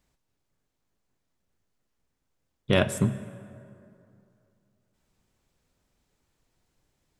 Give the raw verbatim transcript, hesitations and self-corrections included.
Gelsin.